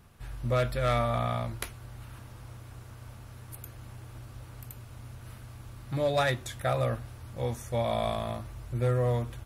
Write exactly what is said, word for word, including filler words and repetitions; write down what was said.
but uh, more light color of uh, the road.